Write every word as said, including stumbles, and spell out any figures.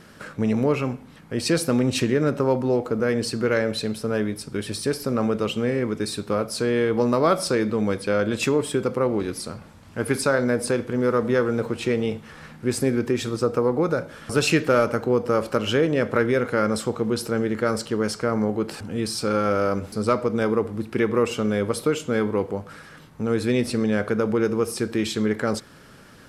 Мы не можем. Естественно, мы не член этого блока, да, и не собираемся им становиться. То есть, естественно, мы должны в этой ситуации волноваться и думать, а для чего все это проводится. Официальная цель, к примеру, объявленных учений весны две тысячи двадцатого года – защита такого-то вторжения, проверка, насколько быстро американские войска могут из э, Западной Европы быть переброшены в Восточную Европу. Но, извините меня, когда более двадцати тысяч американцев